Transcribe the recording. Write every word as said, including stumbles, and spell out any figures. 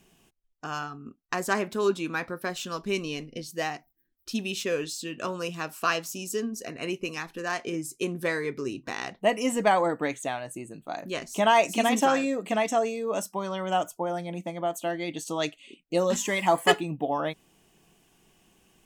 Um, as I have told you, my professional opinion is that T V shows should only have five seasons, and anything after that is invariably bad. That is about where it breaks down in season five. Yes. Can I can I tell five. you can I tell you a spoiler without spoiling anything about Stargate, just to like illustrate how fucking boring?